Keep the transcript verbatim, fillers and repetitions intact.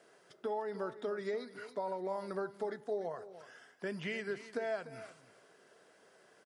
Story in verse thirty-eight, follow along to verse forty-four. Then Jesus said,